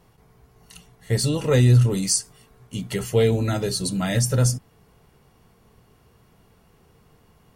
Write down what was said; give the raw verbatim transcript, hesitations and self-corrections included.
Jesús Reyes Ruiz y que fue una de sus maestras.